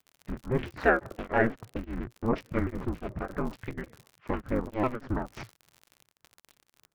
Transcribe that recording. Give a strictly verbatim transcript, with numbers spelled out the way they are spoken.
Website eins punkt de ursprüngliche Verbreitungsgebiet von Februar bis März.